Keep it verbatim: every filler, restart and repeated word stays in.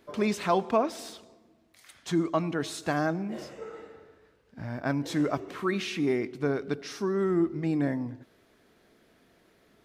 Please help us to understand uh, and to appreciate the, the true meaning